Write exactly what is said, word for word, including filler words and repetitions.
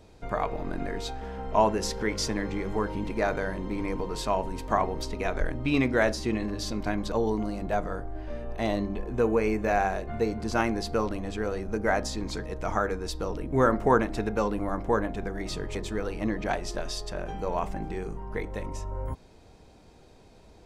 problem, and there's all this great synergy of working together and being able to solve these problems together. And being a grad student is sometimes a lonely endeavor, and the way that they designed this building is really, the grad students are at the heart of this building. We're important to the building, we're important to the research. It's really energized us to go off and do great things.